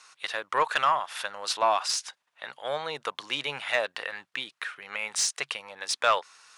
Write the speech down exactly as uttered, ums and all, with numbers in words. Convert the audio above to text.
It had broken off and was lost, and only the bleeding head and beak remained sticking in his belt.